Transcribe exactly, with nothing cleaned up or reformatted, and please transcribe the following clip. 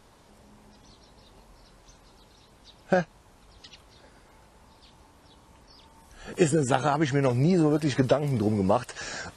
Hä? Ist eine Sache, habe ich mir noch nie so wirklich Gedanken drum gemacht.